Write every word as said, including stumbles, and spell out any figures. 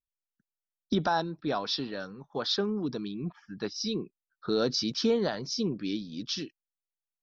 一般表示人或生物的名词的性和其天然性别一致。